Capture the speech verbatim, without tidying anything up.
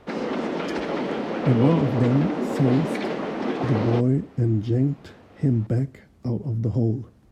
And one of them seized the boy and yanked him back out of the hole.